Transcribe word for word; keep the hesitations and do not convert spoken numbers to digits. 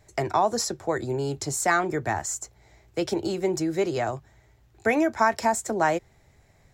and all the support you need to sound your best. They can even do video. Bring your podcast to life.